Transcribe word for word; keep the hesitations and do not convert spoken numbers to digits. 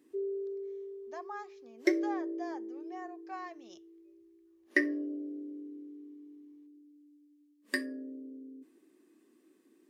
Домашний, ну да, да, двумя руками.